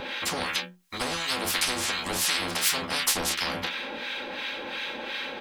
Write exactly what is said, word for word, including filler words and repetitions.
Port. Mail notification received from access point.